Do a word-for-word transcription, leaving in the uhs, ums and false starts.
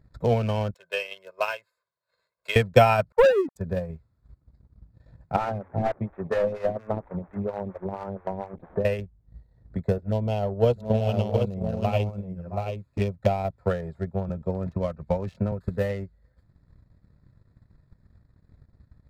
going on today in your life. Give God praise today. I am happy today. I'm not going to be on the line long today because no matter what's going on in your life, in your life, give God praise. We're going to go into our devotional today.